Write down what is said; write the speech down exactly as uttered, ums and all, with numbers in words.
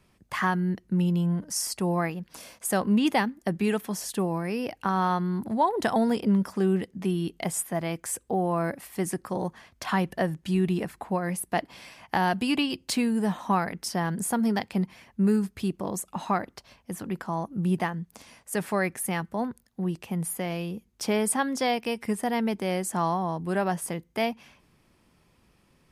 담 meaning story. So 미담, a beautiful story, um, won't only include the aesthetics or physical type of beauty, of course, but uh, beauty to the heart, um, something that can move people's heart is what we call 미담. So for example, we can say 제삼자에게 그 사람에 대해서 물어봤을 때